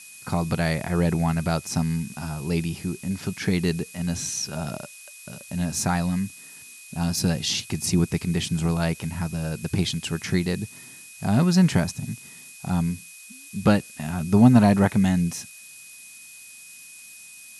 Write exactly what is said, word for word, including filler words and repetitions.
called, but I, I read one about some uh, lady who infiltrated an, uh, an asylum uh, so that she could see what the conditions were like and how the, the patients were treated. Uh, it was interesting. Um, but uh, the one that I'd recommend